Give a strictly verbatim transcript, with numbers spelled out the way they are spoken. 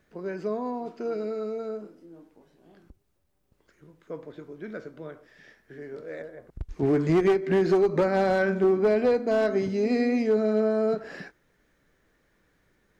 présente. Euh... Pour ce conduit, là, c'est pour. Vous n'irez plus au bal, nouvelle mariée.